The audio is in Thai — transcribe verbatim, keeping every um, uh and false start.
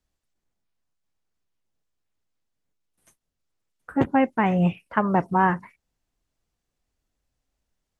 ค่อยๆไปไงทำแบบว่า